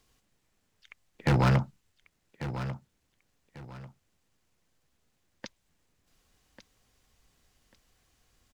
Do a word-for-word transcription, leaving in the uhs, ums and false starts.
Qué bueno, qué bueno, qué bueno.